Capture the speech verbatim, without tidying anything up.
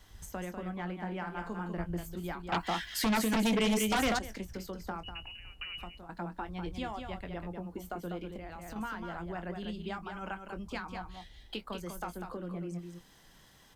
storia coloniale italiana come andrebbe studiata. Sui nostri libri di storia c'è scritto soltanto fatto la campagna di Etiopia, che abbiamo conquistato l'Eritrea e la Somalia, la guerra di Libia, ma non raccontiamo che cosa è stato il colonialismo